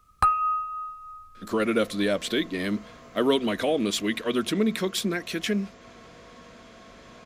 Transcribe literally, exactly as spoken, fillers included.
Credit after the App State game. I wrote in my column this week, are there too many cooks in that kitchen?